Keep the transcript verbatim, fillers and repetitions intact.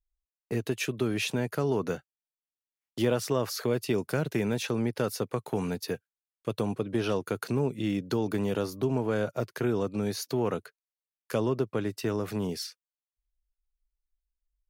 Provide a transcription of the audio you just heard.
Это чудовищная колода. Ярослав схватил карты и начал метаться по комнате. Потом подбежал к окну и, долго не раздумывая, открыл одну из створок. Колода полетела вниз.